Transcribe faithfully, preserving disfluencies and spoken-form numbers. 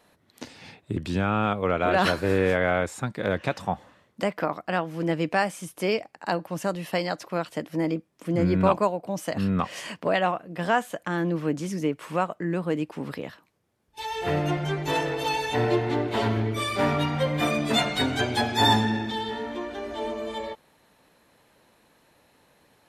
Eh bien, oh là là, voilà. j'avais euh, cinq, euh, quatre ans. D'accord. Alors, vous n'avez pas assisté au concert du Fine Arts Quartet. Vous n'allez, vous n'alliez non. pas encore au concert. Non. Bon, alors, grâce à un nouveau disque, vous allez pouvoir le redécouvrir.